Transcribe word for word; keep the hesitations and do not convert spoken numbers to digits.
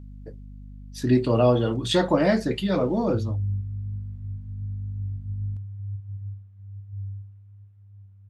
esse litoral de Alagoas. Você já conhece aqui Alagoas, não?